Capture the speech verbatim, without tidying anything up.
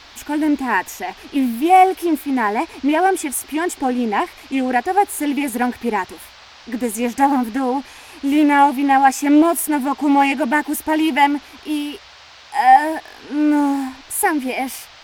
W szkolnym teatrze i w wielkim finale miałam się wspiąć po linach i uratować Sylwię z rąk piratów. Gdy zjeżdżałam w dół, lina owinęła się mocno wokół mojego baku z paliwem i... E, no, sam wiesz...